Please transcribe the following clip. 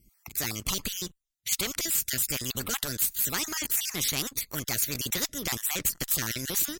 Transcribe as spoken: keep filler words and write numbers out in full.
Mit seinem Pipi. Stimmt es, dass der liebe Gott uns zweimal Zähne schenkt und dass wir die dritten dann selbst bezahlen müssen?